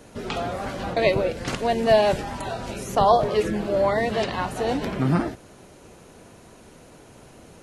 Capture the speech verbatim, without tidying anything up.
Okay, wait. When the salt is more than acid, uh-huh.